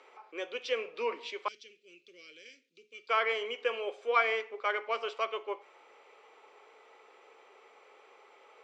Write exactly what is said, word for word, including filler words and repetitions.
ne ducem duri și facem controle, după care emitem o foaie cu care poate să-și facă copii.